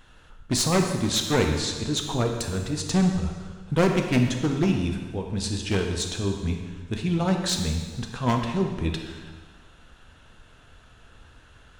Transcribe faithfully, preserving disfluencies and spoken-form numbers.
Besides the disgrace, it has quite turned his temper, and I begin to believe what Missus Jervis told me, that he likes me and can't help it,